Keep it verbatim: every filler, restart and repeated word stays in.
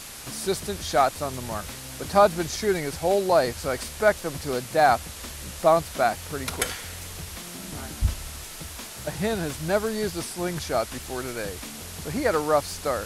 consistent shots on the mark. But Todd's been shooting his whole life, so I expect him to adapt and bounce back pretty quick. A hen has never used a slingshot before today, so he had a rough start.